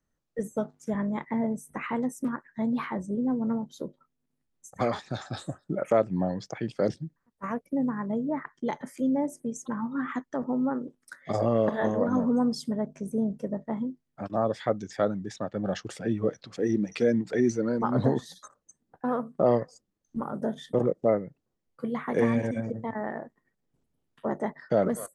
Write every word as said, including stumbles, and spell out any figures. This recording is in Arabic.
بالظبط، يعني أنا استحالة أسمع أغاني حزينة وأنا مبسوطة. آه. استحالة. لا فعلا، ما مستحيل فعلا. هتعكنن عليا. لا، في ناس بيسمعوها حتى وهم اه اه شغلوها انا وهم مش مركزين كده، فاهم؟ انا اعرف حد فعلا بيسمع تامر عاشور في اي وقت وفي اي مكان وفي اي زمان ما و... أقدرش. اه. اه. ما أقدرش، لا لا. لا فعلا. كل حاجة عندي آه كده وقتها. فعلا. بس